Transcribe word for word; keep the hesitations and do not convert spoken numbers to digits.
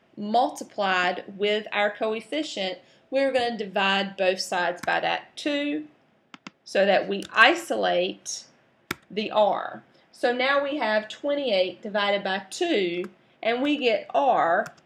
multiplied with our coefficient, we're going to divide both sides by that two so that we isolate the r. So now we have twenty-eight divided by two, and we get r